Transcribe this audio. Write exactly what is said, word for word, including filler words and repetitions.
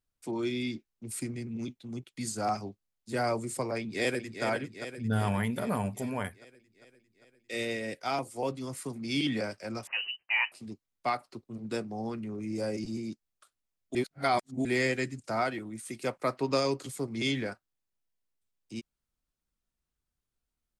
Foi um filme muito, muito bizarro. Já ouvi falar em Hereditário? Não, ainda não. Como é? É, a avó de uma família, ela faz um pacto com um demônio, e aí a mulher é hereditário e fica para toda a outra família. E